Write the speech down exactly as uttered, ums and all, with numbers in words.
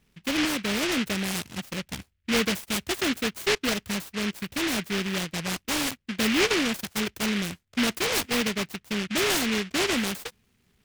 girma da yawan jama'ar Afirka. Lagos ta kasance cibiyar kasuwanci ta Najeriya gaba ɗaya dalilin wasu alƙalma kuma tana ɗaya daga cikin birane goma masu